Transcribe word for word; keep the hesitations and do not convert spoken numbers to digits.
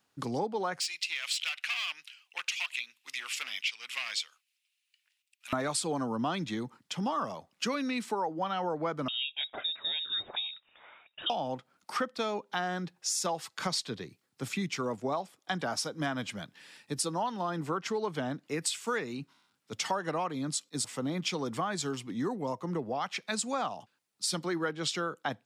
global x e t f s dot com or talking with your financial advisor. And I also want to remind you, tomorrow, join me for a one-hour webinar called Crypto and Self-Custody, the Future of Wealth and Asset Management. It's an online virtual event. It's free. The target audience is financial advisors, but you're welcome to watch as well. Simply register at